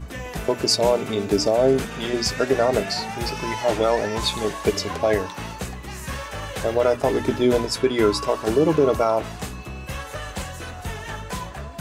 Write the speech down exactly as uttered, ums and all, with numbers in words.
focus on in design is ergonomics, basically how well an instrument fits a player. And what I thought we could do in this video is talk a little bit about